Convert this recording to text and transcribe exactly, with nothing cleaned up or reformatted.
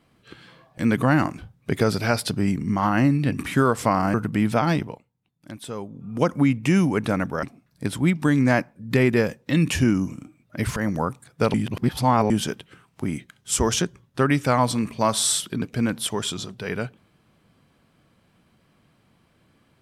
in the ground because it has to be mined and purified to be valuable. And so what we do at Dun and Bradstreet is we bring that data into a framework that we use it. We source it, thirty thousand plus independent sources of data.